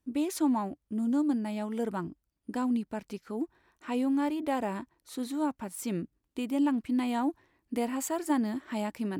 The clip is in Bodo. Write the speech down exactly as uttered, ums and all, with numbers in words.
बे समाव नुनो मोननायाव लोरबां, गावनि पार्टीखौ हायुंआरि दारा सुजु आफादसिम दैदेनलांफिननायाव देरहासार जानो हायाखैमोन।